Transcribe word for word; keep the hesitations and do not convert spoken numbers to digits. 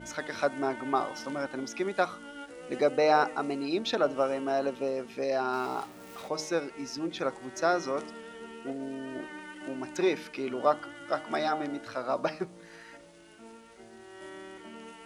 משחק אחד מהגמר. זאת אומרת, אני מסכים איתך לגבי המניעים של הדברים האלה, והחוסר איזון של הקבוצה הזאת הוא, הוא מטריף, כאילו רק, רק מיאמי מתחרה בהם.